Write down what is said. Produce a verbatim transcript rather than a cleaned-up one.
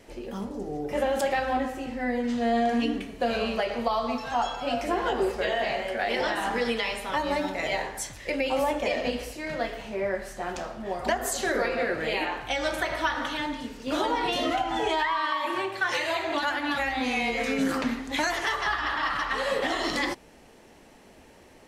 Oh. Because I was like, I want to see her in the pink, the pink. like lollipop pink. Because I always wear pink, right? It yeah. looks really nice on I you. I like it. Yeah. It makes I like it. It makes your like hair stand out more. That's true. Brighter, right? Yeah. It looks like cotton candy. Yeah. Cotton pink. Yeah. Yeah. yeah. Cotton, I like cotton candy.